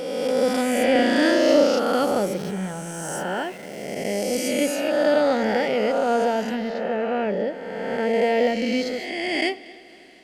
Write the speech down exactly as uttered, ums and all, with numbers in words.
bazı kimyalar. Spesifik alanda evet bazı alternatifler vardı. Yani değerlendirmeye çalışıyoruz.